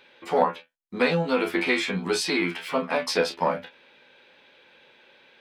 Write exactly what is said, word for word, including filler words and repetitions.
Report. Mail notification received from access point.